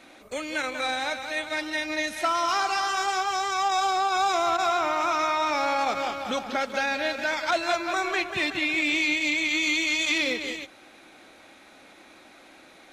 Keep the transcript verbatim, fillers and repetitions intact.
उन वक्त वञन सारा दुख दर्द अलम मिटजी।